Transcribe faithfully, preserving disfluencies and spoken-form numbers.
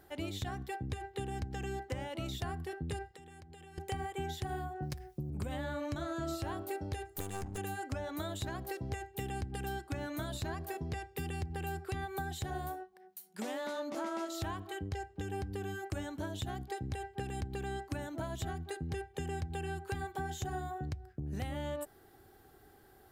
Daddy shark, do do do do do, Daddy shark, do do do do, Daddy shark. Grandma shark, do do do do do, Grandma shark, do do do do, Grandma shark, do do do do, Grandma shark. Grandpa shark, do do do do, Grandpa shark, do do do do, Grandpa shark, do do do do, Grandpa shark. Let's